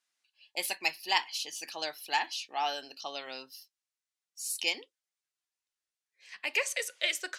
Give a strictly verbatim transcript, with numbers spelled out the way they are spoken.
It's like my flesh. It's the color of flesh rather than the color of skin. I guess it's it's the